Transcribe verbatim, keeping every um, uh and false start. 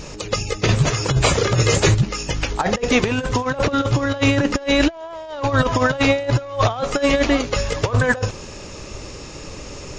அன்னைக்கு வில்லுக்குள்ள புல்லுக்குள்ள இருக்கையில உள்ளுக்குள்ள ஏதோ ஆசையடி உன்னிட